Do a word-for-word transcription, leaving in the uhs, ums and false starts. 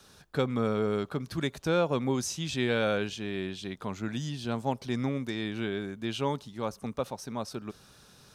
Comme, euh, comme tout lecteur, moi aussi, j'ai, euh, j'ai, j'ai, quand je lis, j'invente les noms des, je, des gens qui ne correspondent pas forcément à ceux de l'autre.